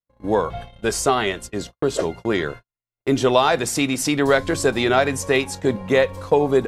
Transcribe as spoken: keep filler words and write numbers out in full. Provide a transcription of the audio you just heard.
work. The science is crystal clear. In July, the C D C director said the United States could get COVID